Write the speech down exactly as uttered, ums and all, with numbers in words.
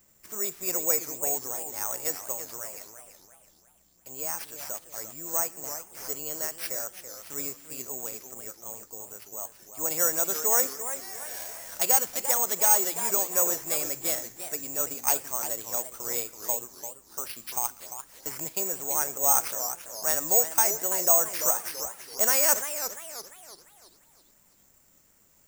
three feet away from gold right now, and his phone's ringing. And you ask yourself, are you right now sitting in that chair three feet away from your own gold as well? Do you want to hear another story? I got to sit down with a guy that you don't know his name again, but you know the icon that he helped create called Hershey Chocolate. His name is Ron Glosser, ran a multi-billion dollar trust. And I asked,